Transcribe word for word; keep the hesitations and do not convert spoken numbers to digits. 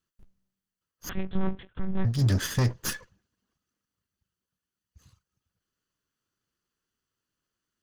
C'est donc un habit de fête.